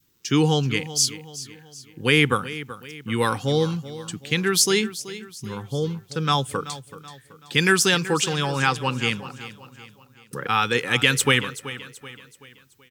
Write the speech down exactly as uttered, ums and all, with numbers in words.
Two home games. Weyburn, you are home to Kindersley. You are home to Melfort. Kindersley, unfortunately, only has one game left. Right. Uh, they against Weyburn.